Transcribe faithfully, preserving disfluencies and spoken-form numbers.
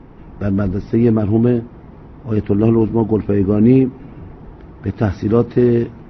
در مدرسه مرحوم آیت الله العظمی گلپایگانی به تحصیلات